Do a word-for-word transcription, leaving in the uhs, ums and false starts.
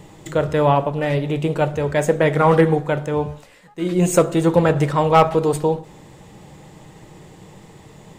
करते हो, आप अपने एडिटिंग करते हो, कैसे बैकग्राउंड रिमूव करते हो, तो इन सब चीज़ों को मैं दिखाऊंगा आपको दोस्तों।